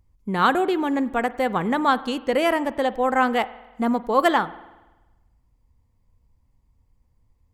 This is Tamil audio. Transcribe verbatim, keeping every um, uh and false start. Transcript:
நாடோடி மன்னன் படத்தை வண்ணமாக்கி திரையரங்கத்துல போடுறாங்க. நம்ம போகலாம்.